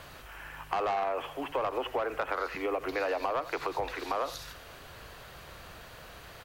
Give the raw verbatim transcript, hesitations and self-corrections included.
A las, justo a las dos cuarenta se recibió la primera llamada, que fue confirmada.